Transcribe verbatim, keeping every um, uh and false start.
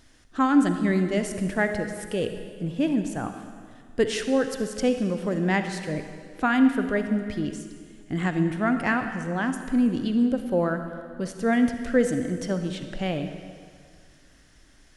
Hans, on hearing this, contrived to escape and hid himself, but Schwartz was taken before the magistrate, fined for breaking the peace, and having drunk out his last penny the evening before, was thrown into prison until he should pay.